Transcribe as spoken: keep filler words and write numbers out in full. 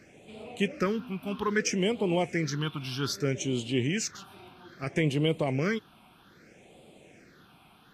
que estão com comprometimento no atendimento de gestantes de risco, atendimento à mãe.